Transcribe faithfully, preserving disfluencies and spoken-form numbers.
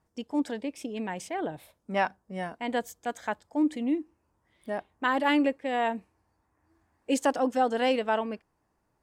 die contradictie in mijzelf. Ja, ja. En dat, dat gaat continu. Ja. Maar uiteindelijk uh, is dat ook wel de reden waarom ik